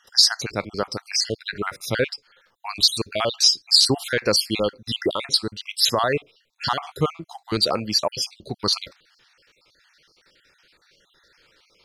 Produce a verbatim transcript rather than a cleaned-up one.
Center hat gesagt, das wird eine gleiche Zeit. Und sobald es so fällt, dass wir D B eins oder D B zwei haben können, gucken wir uns an, wie es aussieht und gucken wir es an.